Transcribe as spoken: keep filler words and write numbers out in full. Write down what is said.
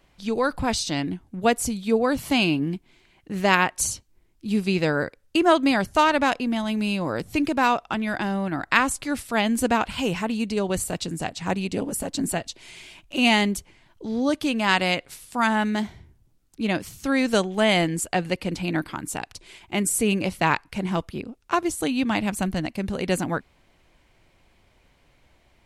your question. What's your thing that you've either emailed me or thought about emailing me or think about on your own, or ask your friends about, hey, how do you deal with such and such? How do you deal with such and such? And looking at it from, you know, through the lens of the container concept and seeing if that can help you. Obviously, you might have something that completely doesn't work.